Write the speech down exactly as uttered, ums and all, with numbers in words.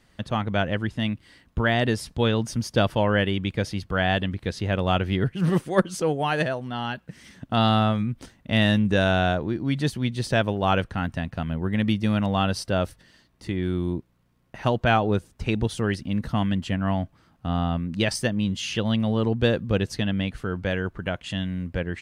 I talk about everything. Brad has spoiled some stuff already because he's Brad and because he had a lot of viewers before, so why the hell not? Um, and uh, we, we just we just have a lot of content coming. We're going to be doing a lot of stuff to help out with Table Stories income in general. Um, yes, that means shilling a little bit, but it's going to make for better production, better